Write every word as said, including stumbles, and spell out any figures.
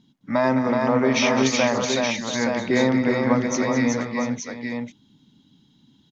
Man will nourish your sense, where the game will once again